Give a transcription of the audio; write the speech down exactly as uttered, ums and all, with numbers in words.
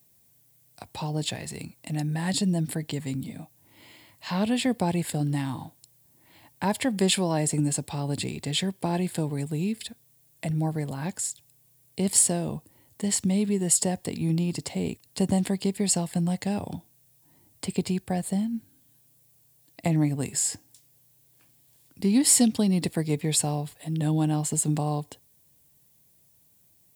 apologizing, and imagine them forgiving you. How does your body feel now? After visualizing this apology, does your body feel relieved and more relaxed? If so, this may be the step that you need to take to then forgive yourself and let go. Take a deep breath in and release. Do you simply need to forgive yourself and no one else is involved?